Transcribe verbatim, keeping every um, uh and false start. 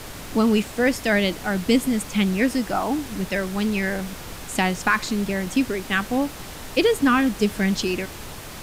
when we first started our business ten years ago with our one year satisfaction guarantee, for example, it is not a differentiator.